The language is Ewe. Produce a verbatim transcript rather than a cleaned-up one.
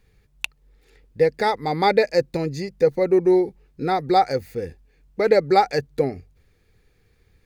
Ɖeka mama ɖe etɔ̃ dzi teƒeɖoɖo na blaeve, kpe ɖe blaetɔ̃